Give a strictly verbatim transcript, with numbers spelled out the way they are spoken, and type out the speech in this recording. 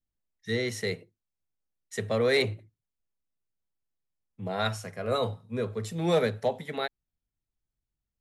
Sei, sei. Você parou aí? Massa, cara. Não, meu, continua, velho. Top demais.